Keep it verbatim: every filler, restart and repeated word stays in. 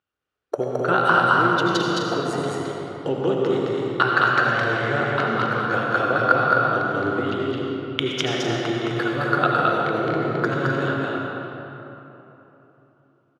Kwonka aha kyekyo kikozire Obote akatahirira amaka ga Kabaka omu rubiri ekyareeteire Kabaka omu Uganda.